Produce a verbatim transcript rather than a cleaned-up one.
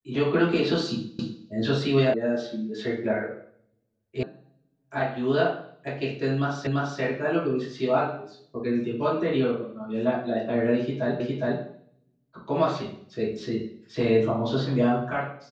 Y yo creo que eso sí, eso sí voy a voy a decir, ser claro, ayuda a que estén más, más cerca de lo que hubiese sido antes, porque en el tiempo anterior, cuando no había la, la- esta era digital, digital, ¿cómo hacían? Se, se, se, el famoso se enviaban cartas.